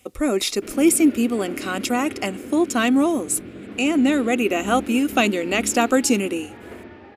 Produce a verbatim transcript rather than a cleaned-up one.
approach to placing people in contract and full-time roles, and they're ready to help you find your next opportunity.